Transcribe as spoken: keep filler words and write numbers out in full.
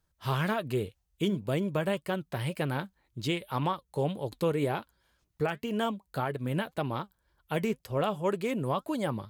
ᱦᱟᱦᱟᱲᱟᱜ ᱜᱮ ! ᱤᱧ ᱵᱟᱹᱧ ᱵᱟᱰᱟᱭ ᱠᱟᱱ ᱛᱟᱦᱮᱸ ᱠᱟᱱᱟ ᱡᱮ ᱟᱢᱟᱜ ᱠᱚᱢ ᱚᱠᱛᱚ ᱨᱮᱭᱟᱜ ᱯᱞᱟᱴᱤᱱᱟᱢ ᱠᱟᱨᱰ ᱢᱮᱱᱟᱜ ᱛᱟᱢᱟ ᱾ ᱟᱹᱰᱤ ᱛᱷᱚᱲᱟ ᱦᱚᱲ ᱜᱮ ᱱᱚᱣᱟ ᱠᱚ ᱧᱟᱢᱟ ᱾